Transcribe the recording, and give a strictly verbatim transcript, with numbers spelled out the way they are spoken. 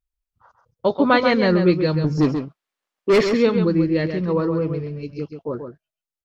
Okumanya Nalubega muzibu, yeesibye mu buliri ate nga waliwo emirimu egy'ekukola.